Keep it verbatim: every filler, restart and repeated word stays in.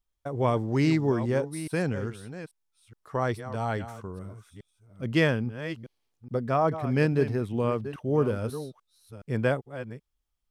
While we were yet sinners, Christ died for us. Again, but God commended his love toward us in that